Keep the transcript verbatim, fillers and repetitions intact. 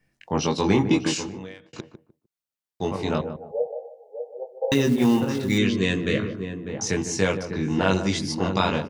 com os Jogos Olímpicos, com um final de um português na N B A, sendo certo que nada disto se compara